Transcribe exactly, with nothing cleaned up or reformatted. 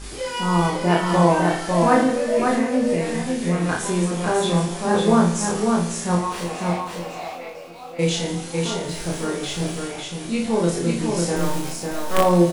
Oh, that ball, that ball. Why do we why do we anything when that season pleasure at once, at once? How often, how often? Preparation, preparation, preparation. You told us it would be so, so. Oh.